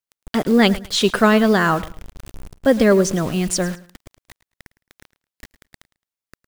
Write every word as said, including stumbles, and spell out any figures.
At length she cried aloud, but there was no answer.